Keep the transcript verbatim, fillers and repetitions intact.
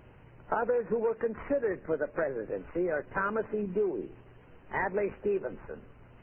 Others who were considered for the presidency are Thomas E. Dewey, Adlai Stevenson,